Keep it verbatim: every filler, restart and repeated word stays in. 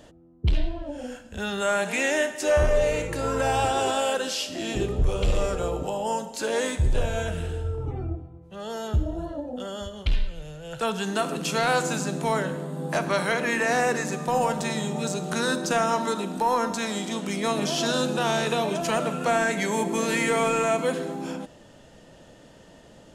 And I can take a lot of shit, but I won't take that. uh, uh, Don't you know that trust is important? Ever heard of that? Is it boring to you? It's a good time, really boring to you. You be young and should night, always trying to find you a bully or a lover.